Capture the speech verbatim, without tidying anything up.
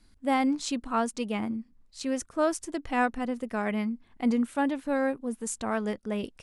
Then she paused again. She was close to the parapet of the garden, and in front of her was the starlit lake.